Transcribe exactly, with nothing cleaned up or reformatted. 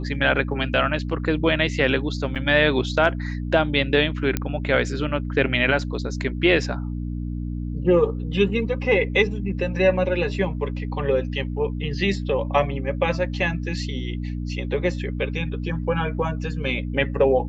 si me la recomendaron es porque es buena y si a él le gustó, a mí me debe gustar. También debe influir como que a veces uno termine las cosas que empieza. Yo, yo siento que eso sí tendría más relación, porque con lo del tiempo, insisto, a mí me pasa que antes, si siento que estoy perdiendo tiempo en algo, antes me, me provoca